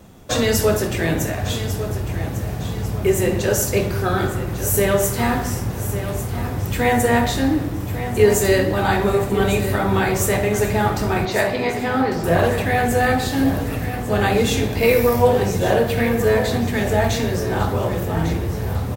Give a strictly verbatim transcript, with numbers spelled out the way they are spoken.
Is what's a transaction? Is what's a transaction? Is it just a current sales tax? Sales tax transaction? Is it when I move money from my savings account to my checking account? Is that a transaction? When I issue payroll, is that a transaction? Transaction is not well defined.